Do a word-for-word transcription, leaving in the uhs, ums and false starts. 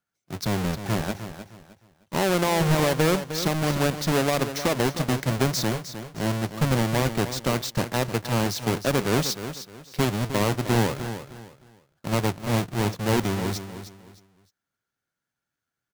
It's on his path. All in all, however, someone went to a lot of trouble to be convincing. When the criminal market starts to advertise for editors, Katie barred the door. Another point worth noting was